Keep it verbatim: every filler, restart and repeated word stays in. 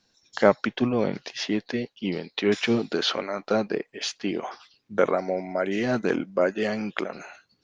capítulos veintisiete y veintiocho de Sonata de estío, de Ramón María del Valle-Inclán.